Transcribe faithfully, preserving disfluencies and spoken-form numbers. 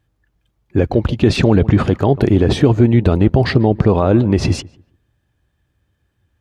La complication la plus fréquente est la survenue d'un épanchement pleural nécessitant